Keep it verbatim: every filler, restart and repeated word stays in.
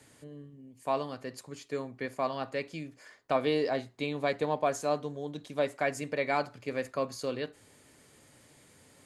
Hum, falam até, desculpa te interromper, falam até que talvez a tem vai ter uma parcela do mundo que vai ficar desempregado, porque vai ficar obsoleto.